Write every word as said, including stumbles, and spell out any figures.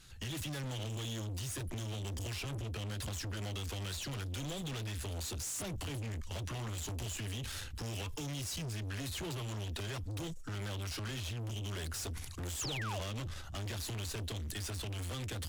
Il est finalement renvoyé au dix-sept novembre prochain pour permettre un supplément d'information à la demande de la défense. Cinq prévenus, rappelons-le, sont poursuivis pour homicides et blessures involontaires, dont le maire de Cholet, Gilles Bourdoulex. Le soir du drame, un garçon de sept ans et sa sœur de vingt-quatre ans